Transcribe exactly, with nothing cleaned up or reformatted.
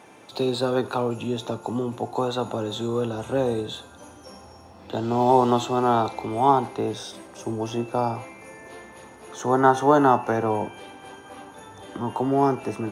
Ustedes saben, Karol G está como un poco desaparecido de las redes. Ya no, no suena como antes. Su música suena, suena, pero no como antes.